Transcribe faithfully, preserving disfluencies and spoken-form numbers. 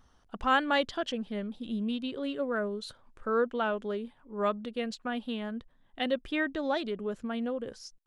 Upon my touching him, he immediately arose, purred loudly, rubbed against my hand, and appeared delighted with my notice.